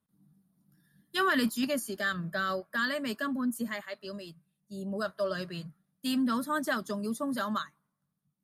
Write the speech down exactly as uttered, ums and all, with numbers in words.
因為你煮嘅時間唔夠，咖喱味根本只係喺表面，而冇入到裏邊，掂到湯之後仲要沖走埋